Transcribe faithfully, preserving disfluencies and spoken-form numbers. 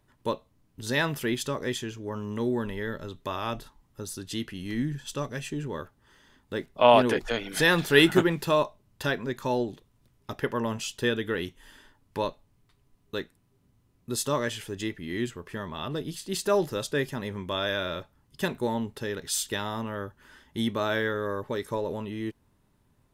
But Zen three stock issues were nowhere near as bad as the G P U stock issues were. Like, oh, you know, Zen three could have been ta technically called a paper lunch to a degree, but like the stock issues for the G P Us were pure mad. Like, you, you still to this day can't even buy a, you can't go on to like Scan or eBay or, or what you call it one you use.